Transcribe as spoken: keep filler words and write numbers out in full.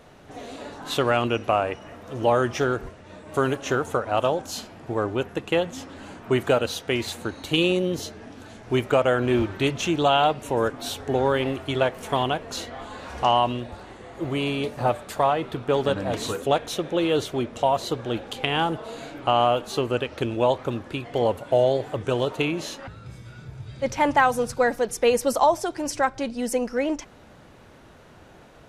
surrounded by larger furniture for adults who are with the kids. We've got a space for teens. We've got our new DigiLab for exploring electronics. Um, we have tried to build it as flexibly as we possibly can uh, so that it can welcome people of all abilities. The ten thousand square foot space was also constructed using green